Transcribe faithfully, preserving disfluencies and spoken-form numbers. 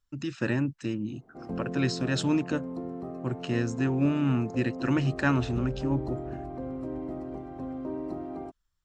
diferente y aparte la historia es única porque es de un director mexicano, si no me equivoco.